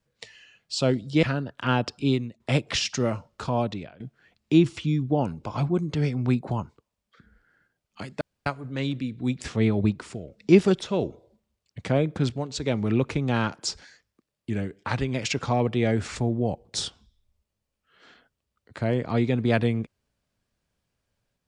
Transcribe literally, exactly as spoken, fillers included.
So you can add in extra cardio if you want, but I wouldn't do it in week one. I, that, that would maybe week three or week four, if at all. Okay, because once again, we're looking at, you know, adding extra cardio for what? Okay, are you going to be adding